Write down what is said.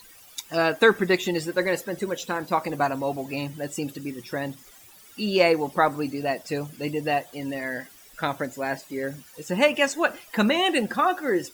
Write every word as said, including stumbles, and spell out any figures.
Uh, third prediction is that they're going to spend too much time talking about a mobile game. That seems to be the trend. E A will probably do that too. They did that in their conference last year. They said, hey, guess what? Command and Conquer is